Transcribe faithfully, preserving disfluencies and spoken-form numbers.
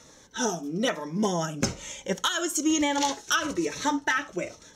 Oh, never mind. If I was to be an animal, I would be a humpback whale.